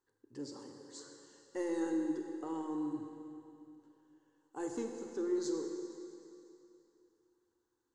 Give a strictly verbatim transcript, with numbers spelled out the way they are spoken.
designers. And um, I think that there is a